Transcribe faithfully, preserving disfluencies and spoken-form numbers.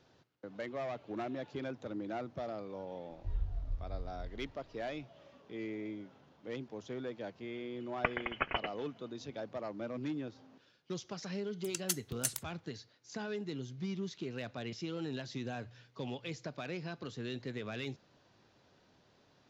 Vengo a vacunarme aquí en el terminal para, lo, para la gripa que hay y es imposible que aquí no hay para adultos, dice que hay para meros niños. Los pasajeros llegan de todas partes, saben de los virus que reaparecieron en la ciudad, como esta pareja procedente de Valencia.